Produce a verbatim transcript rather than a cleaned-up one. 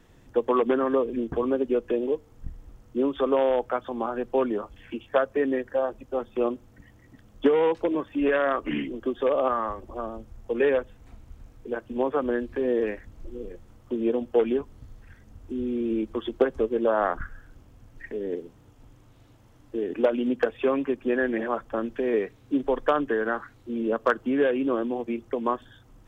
Esto por lo menos lo, el informe que yo tengo, ni un solo caso más de polio. Fíjate en esta situación. Yo conocía incluso a, a colegas que lastimosamente eh, tuvieron polio, y por supuesto que la eh, eh, la limitación que tienen es bastante importante, ¿verdad? Y a partir de ahí nos hemos visto más